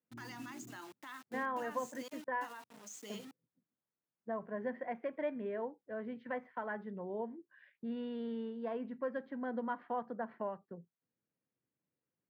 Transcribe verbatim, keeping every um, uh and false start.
falhar mais não, tá? Não, um eu vou precisar falar com você. Não, o prazer é sempre é meu. A gente vai se falar de novo. E, e aí depois eu te mando uma foto da foto.